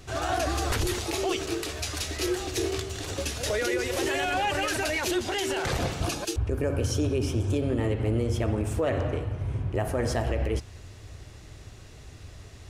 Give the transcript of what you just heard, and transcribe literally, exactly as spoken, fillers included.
¡Uy! ¡Oye, oye, oye! ¡Para allá, para allá, para allá! ¡Sorpresa! Yo creo que sigue existiendo una dependencia muy fuerte. Las fuerzas represivas